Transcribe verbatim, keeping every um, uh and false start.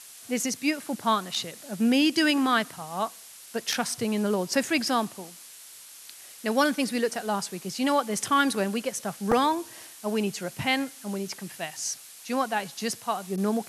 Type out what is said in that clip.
There's this beautiful partnership of me doing my part, but trusting in the Lord. So, for example, you know, one of the things we looked at last week is, you know what, there's times when we get stuff wrong and we need to repent and we need to confess. Do you know what? That is just part of your normal